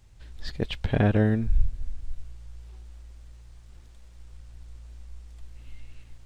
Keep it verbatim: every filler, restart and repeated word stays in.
sketch pattern.